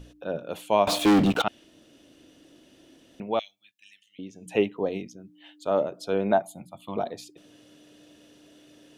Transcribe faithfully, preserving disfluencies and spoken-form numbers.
a, a fast food, you kind of well with deliveries and takeaways, and so so in that sense, I feel like it's